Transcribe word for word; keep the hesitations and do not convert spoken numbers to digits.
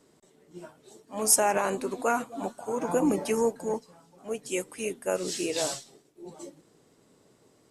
muzarandurwa mukurwe mu gihugu mugiye kwigarurira